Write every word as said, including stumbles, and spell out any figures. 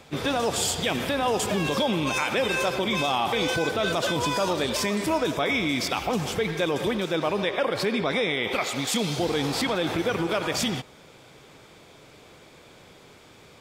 Antena dos y antena dos punto com, Alerta Tolima, el portal más consultado del centro del país. La fanpage de los dueños del Barón de R C N Ibagué. Transmisión por encima del primer lugar de cinco.